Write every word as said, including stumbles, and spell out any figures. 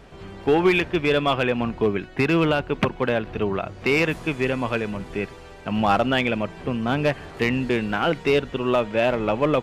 கோவிலுக்கு வீரமகாளியம்மன் கோவில், திருவிழாக்கு பொற்கொடையால் திருவிழா, தேருக்கு வீரமகாளியம்மன் தேர். நம்ம அறந்தாங்கில மட்டும்தாங்க ரெண்டு நாள் தேர் திருவிழா வேற லெவல்ல